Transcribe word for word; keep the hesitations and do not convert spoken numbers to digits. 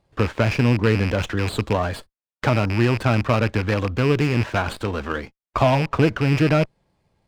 Professional-grade industrial supplies. Count on real-time product availability and fast delivery. Call click Grainger dot com.